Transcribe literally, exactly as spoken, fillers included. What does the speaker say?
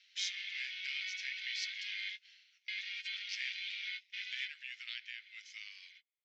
So it does take me some time. Uh, for example, in the interview that I did with, um,